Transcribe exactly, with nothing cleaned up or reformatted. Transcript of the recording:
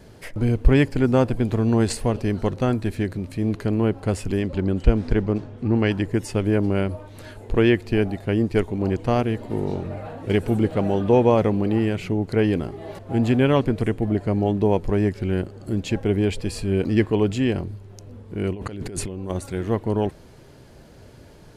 Proiectele date pentru noi sunt foarte importante, fiindcă noi, ca să le implementăm, trebuie numai decât să avem proiecte adică intercomunitare cu Republica Moldova, România și Ucraina. În general, pentru Republica Moldova, proiectele în ce privește ecologia localităților noastre joacă un rol